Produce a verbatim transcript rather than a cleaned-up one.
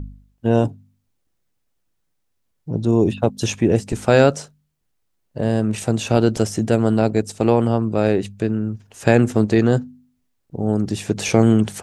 Ja, also ich habe das Spiel echt gefeiert. Ähm, ich fand es schade, dass die Denver Nuggets verloren haben, weil ich bin Fan von denen und ich würde schon